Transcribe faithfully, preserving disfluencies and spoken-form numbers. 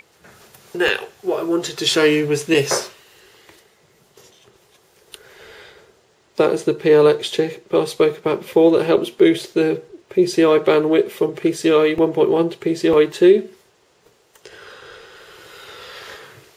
Now, what I wanted to show you was this. That is the P L X chip I spoke about before that helps boost the P C I bandwidth from P C I E one point one to P C I E two.